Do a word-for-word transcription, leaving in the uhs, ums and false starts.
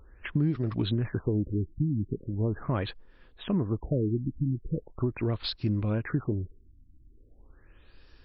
Much movement was necessary to achieve at the right height. Some of the tail would become a top, gripped rough skin by attrition.